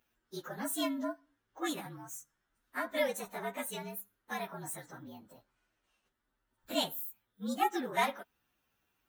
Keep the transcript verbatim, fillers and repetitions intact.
Y conociendo, cuidamos. Aprovecha estas vacaciones para conocer tu ambiente. tres. Mira tu lugar con